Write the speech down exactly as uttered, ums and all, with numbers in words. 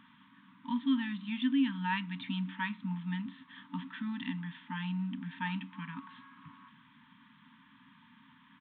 Also, there is usually a lag between price movements of crude and refined, refined products.